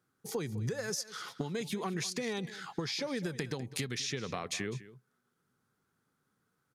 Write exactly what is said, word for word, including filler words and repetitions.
Hopefully this will make you understand or show you that they don't give a shit about you.